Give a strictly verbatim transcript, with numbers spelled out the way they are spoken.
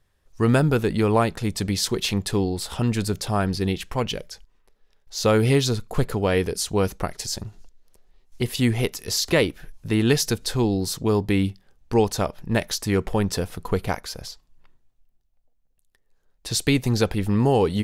Remember that you're likely to be switching tools hundreds of times in each project. So here's a quicker way that's worth practicing. If you hit Escape, the list of tools will be brought up next to your pointer for quick access. To speed things up even more, you